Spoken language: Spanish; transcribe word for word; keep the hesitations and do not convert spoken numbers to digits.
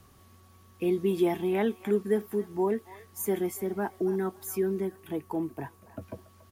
El Villarreal Club de Fútbol se reserva una opción de recompra.